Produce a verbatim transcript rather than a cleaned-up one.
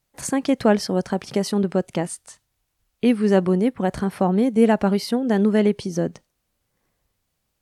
cinq étoiles sur votre application de podcast et vous abonner pour être informé dès l'apparition d'un nouvel épisode.